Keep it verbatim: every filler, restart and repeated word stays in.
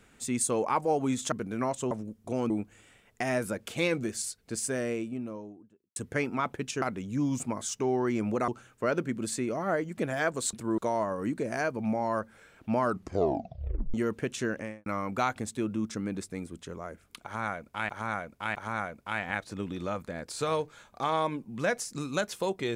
See, so I've always tried, and also I've gone through as a canvas to say, you know, to paint my picture, to use my story and what I, for other people to see, all right, you can have a through scar or you can have a mar, marred part your picture, and um, God can still do tremendous things with your life. I, I, I, I, I, I absolutely love that. So um, let's let's focus.